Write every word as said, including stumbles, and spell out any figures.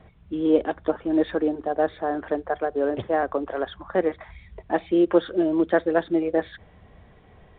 y actuaciones orientadas a enfrentar la violencia contra las mujeres. Así, pues eh, muchas de las medidas